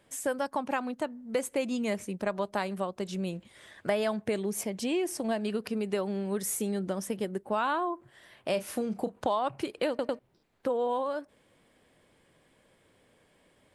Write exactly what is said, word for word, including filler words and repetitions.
começando a comprar muita besteirinha, assim, pra botar em volta de mim. Daí é um pelúcia disso, um amigo que me deu um ursinho não sei o que do qual, é Funko Pop. Eu, eu tô